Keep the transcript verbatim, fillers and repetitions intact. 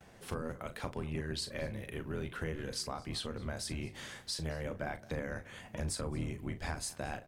for a couple years, and it really created a sloppy, sort of messy scenario back there. And so we, we passed that